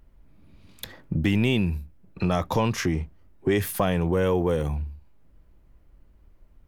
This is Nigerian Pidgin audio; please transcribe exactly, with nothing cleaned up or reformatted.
Benin na country wey fine well well.